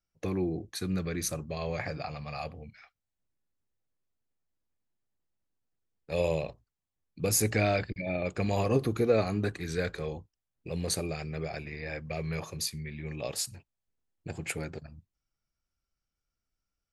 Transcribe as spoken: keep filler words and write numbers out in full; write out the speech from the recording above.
بطلوا كسبنا باريس أربعة واحد على ملعبهم يعني. اه بس ك... ك... كمهارات وكده عندك إيزاك اهو، لما صلى على النبي عليه هيبقى مية وخمسين مليون لأرسنال. ناخد شوية غنى.